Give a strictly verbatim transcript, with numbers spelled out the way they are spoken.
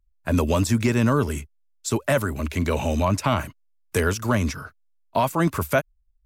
and the ones who get in early so everyone can go home on time. There's Grainger, offering perfect